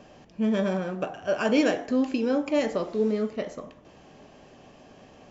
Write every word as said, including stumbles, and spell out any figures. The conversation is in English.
but are they like two female cats or two male cats or